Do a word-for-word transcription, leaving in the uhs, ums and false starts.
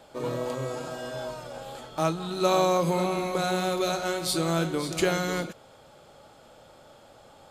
اللهم وأسألك